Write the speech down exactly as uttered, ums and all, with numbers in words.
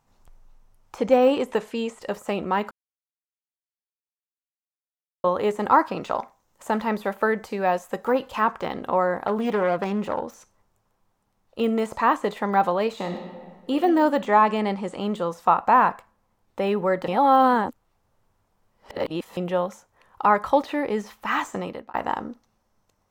Today is the feast of Saint Michael. Is an archangel, sometimes referred to as the great captain or a leader of angels. In this passage from Revelation, even though the dragon and his angels fought back, they were angels. Our culture is fascinated by them.